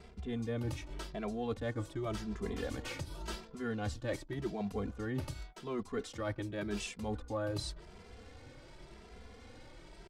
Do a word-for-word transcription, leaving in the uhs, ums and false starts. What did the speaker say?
ten damage, and a wall attack of two hundred twenty damage. Very nice attack speed at one point three, low crit strike and damage multipliers.